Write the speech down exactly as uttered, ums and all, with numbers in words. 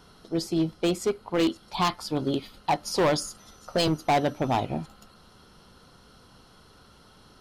receive basic rate tax relief at source claimed by the provider.